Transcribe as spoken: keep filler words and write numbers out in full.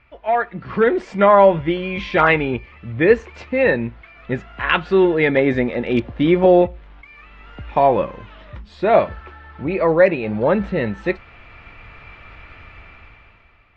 Art Grimmsnarl V Shiny. This tin is absolutely amazing and a Thievul Hollow. So, we are ready in one tin, six...